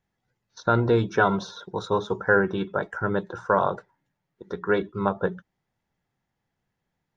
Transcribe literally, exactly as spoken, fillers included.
Sunday Jumps was also parodied by Kermit the Frog in The Great Muppet